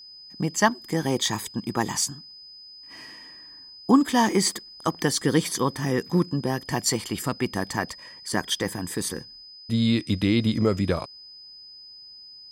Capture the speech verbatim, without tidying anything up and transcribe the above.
mitsamt Gerätschaften überlassen. Unklar ist, ob das Gerichtsurteil Gutenberg tatsächlich verbittert hat, sagt Stefan Füssel. Die Idee, die immer wieder